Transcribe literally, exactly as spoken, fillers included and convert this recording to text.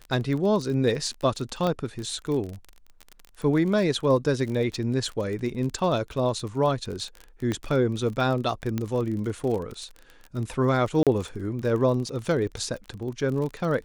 and he was in this but a type of his school. For we may as well designate in this way the entire class of writers whose poems are bound up in the volume before us, and throughout all of whom there runs a very perceptible general character.